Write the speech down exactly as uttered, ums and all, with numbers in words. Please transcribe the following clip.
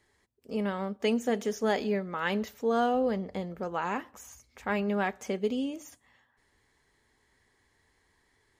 you know, things that just let your mind flow and, and relax, trying new activities.